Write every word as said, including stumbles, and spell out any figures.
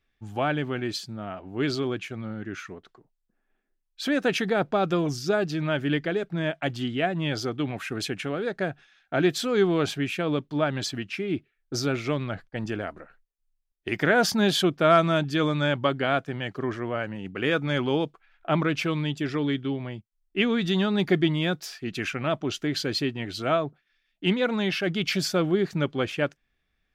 вваливались на вызолоченную решетку. Свет очага падал сзади на великолепное одеяние задумавшегося человека, а лицо его освещало пламя свечей, зажженных в канделябрах. И красная сутана, отделанная богатыми кружевами, и бледный лоб, омраченный тяжелой думой, и уединенный кабинет, и тишина пустых соседних зал, и мерные шаги часовых на площадке